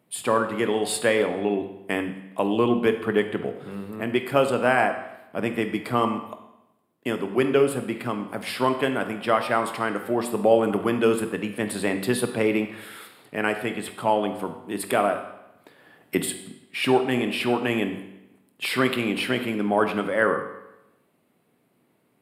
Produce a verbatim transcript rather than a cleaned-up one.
started to get a little stale, a little and a little bit predictable. Mm-hmm. And because of that, I think they've become, you know, the windows have become have shrunken. I think Josh Allen's trying to force the ball into windows that the defense is anticipating, and I think it's calling for it's got a it's shortening and shortening and shrinking and shrinking the margin of error.